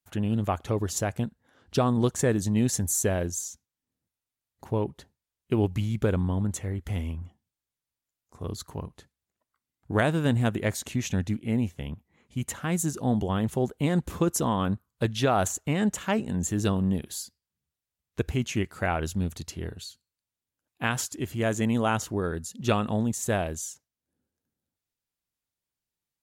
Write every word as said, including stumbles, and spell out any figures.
afternoon of October second, John looks at his noose and says, quote, "It will be but a momentary pang." Close quote. Rather than have the executioner do anything, he ties his own blindfold and puts on, adjusts, and tightens his own noose. The Patriot crowd is moved to tears. Asked if he has any last words, John only says,